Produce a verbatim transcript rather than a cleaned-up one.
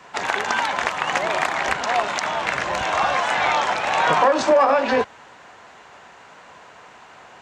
The first four hundred.